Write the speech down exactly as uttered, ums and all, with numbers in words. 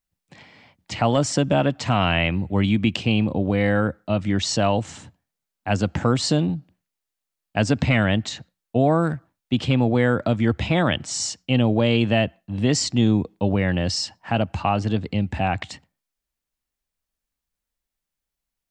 Tell us about a time where you became aware of yourself as a person, as a parent, or became aware of your parents in a way that this new awareness had a positive impact